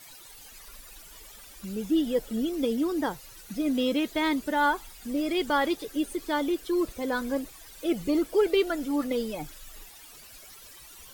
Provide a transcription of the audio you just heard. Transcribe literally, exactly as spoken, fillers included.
मिगी यकीन नेईं होंदा जे मेरे भैन भ्रा मेरे बारे च इस चाल्ली झूठ फैलाङन। एह् बिल्कुल बी मंजूर नेईं ऐ।